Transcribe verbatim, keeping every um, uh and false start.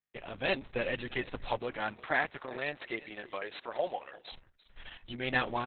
event that educates the public on practical landscaping advice for homeowners. You may not want